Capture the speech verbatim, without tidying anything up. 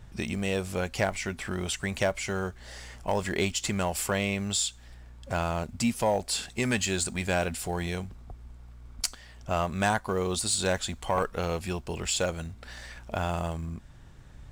that you may have uh, captured through a screen capture, all of your H T M L frames, uh, default images that we've added for you, uh, macros. This is actually part of Yield Builder seven. Um,